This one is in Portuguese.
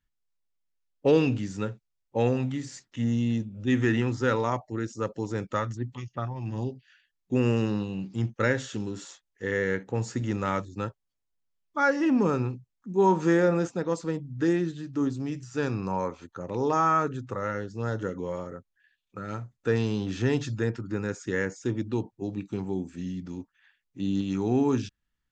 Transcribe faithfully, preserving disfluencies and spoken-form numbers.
O N Gs, né? O N Gs que deveriam zelar por esses aposentados e passaram a mão com empréstimos é, consignados, né? Aí, mano, governo, esse negócio vem desde dois mil e dezenove, cara, lá de trás, não é de agora, né? Tem gente dentro do I N S S, servidor público envolvido, e hoje